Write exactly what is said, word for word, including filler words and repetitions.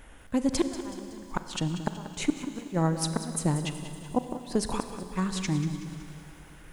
By the time in question, about two hundred yards from its edge, a horse was quietly pasturing.